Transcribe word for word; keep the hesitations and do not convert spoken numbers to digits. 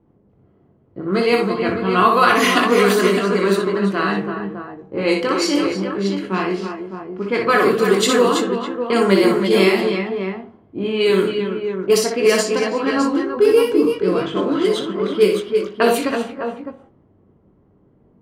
Eu não me lembro, porque era com não agora, eu gostaria de fazer mais um comentário. É, então, assim, assim a gente faz. Porque agora o YouTube tirou, eu não me lembro o que é, e essa criança está correndo algum perigo, eu acho, algum risco, porque ela fica...